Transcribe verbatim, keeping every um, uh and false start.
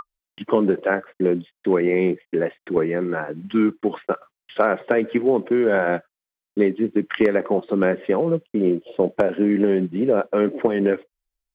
du compte de taxe là, du citoyen et de la citoyenne à deux pour cent. Ça, ça équivaut un peu à l'indice de prix à la consommation là, qui, qui sont parus lundi là, à un virgule neuf